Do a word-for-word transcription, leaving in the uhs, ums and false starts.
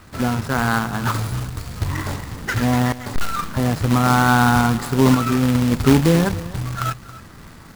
lang sa ano kaya, kaya sa mga gusto ko maging YouTuber